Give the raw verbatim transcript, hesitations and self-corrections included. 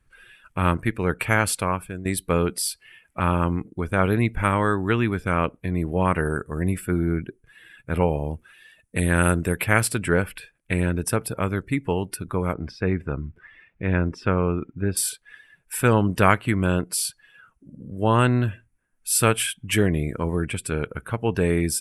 Um, people are cast off in these boats um, without any power, really without any water or any food at all. And they're cast adrift, and it's up to other people to go out and save them. And so this film documents one such journey over just a, a couple days